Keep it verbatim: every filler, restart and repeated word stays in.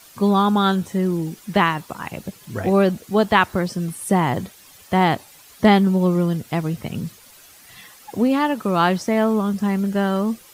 glom onto that vibe right. or what that person said that then will ruin everything. We had a garage sale a long time ago